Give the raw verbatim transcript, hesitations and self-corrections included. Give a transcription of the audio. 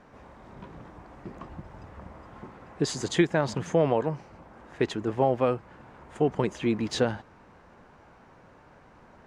This is the two thousand four model, fitted with the Volvo four point three litre